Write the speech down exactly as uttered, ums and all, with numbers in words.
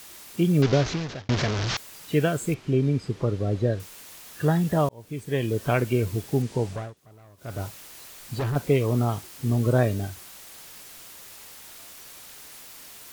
ᱤᱧ ᱩᱫᱟᱹᱥᱤᱧ ᱛᱟᱦᱮᱸ ᱠᱟᱱᱟ ᱪᱮᱫᱟᱜ ᱥᱮ ᱠᱞᱤᱱᱤᱝ ᱥᱩᱯᱟᱨᱵᱷᱟᱭᱡᱟᱨ ᱠᱞᱟᱭᱮᱱᱴᱟᱜ ᱚᱯᱷᱤᱥ ᱨᱮ ᱞᱮᱛᱟᱲ ᱜᱮ ᱦᱩᱠᱩᱢ ᱠᱚ ᱵᱟᱭ ᱯᱟᱞᱟᱣ ᱟᱠᱟᱫᱟ, ᱡᱟᱦᱟᱸᱛᱮ ᱚᱱᱟ ᱱᱚᱝᱨᱟᱭᱮᱱᱟ।